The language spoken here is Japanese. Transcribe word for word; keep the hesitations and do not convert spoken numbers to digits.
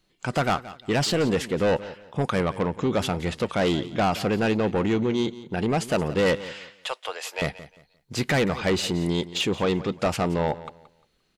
方がいらっしゃるんですけど、今回はこのクーガさんゲスト会がそれなりのボリュームになりましたので、ちょっとですね、次回の配信にシューホインプッターさんの